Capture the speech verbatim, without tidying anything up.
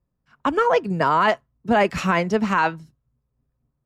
I'm not like not, but I kind of have